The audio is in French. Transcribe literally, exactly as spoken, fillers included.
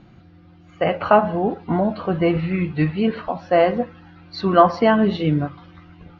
Ses travaux montrent des vues de villes françaises sous l'Ancien Régime.